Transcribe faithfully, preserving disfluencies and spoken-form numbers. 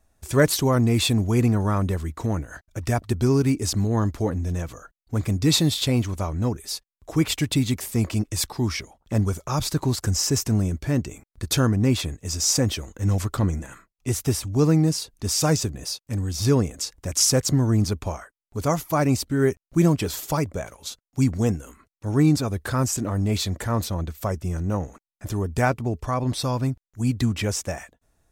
threats to our nation waiting around every corner, adaptability is more important than ever. When conditions change without notice, quick strategic thinking is crucial. And with obstacles consistently impending, determination is essential in overcoming them. It's this willingness, decisiveness, and resilience that sets Marines apart. With our fighting spirit, we don't just fight battles, we win them. Marines are the constant our nation counts on to fight the unknown. And through adaptable problem solving, we do just that.